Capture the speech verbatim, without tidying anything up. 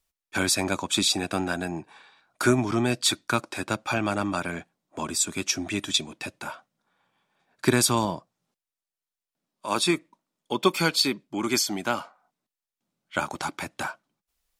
별 생각 없이 지내던 나는 그 물음에 즉각 대답할 만한 말을 머릿속에 준비해두지 못했다. 그래서 아직 어떻게 할지 모르겠습니다. 라고 답했다.